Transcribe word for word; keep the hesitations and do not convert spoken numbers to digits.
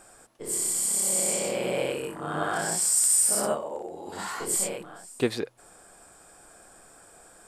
Take my soul. Take my gives it